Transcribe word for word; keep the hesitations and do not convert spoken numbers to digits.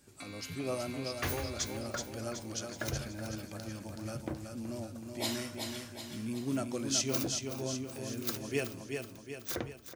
A los ciudadanos, o la señora Cospedal, como secretaria general del Partido Popular, no tiene ninguna conexión con el gobierno.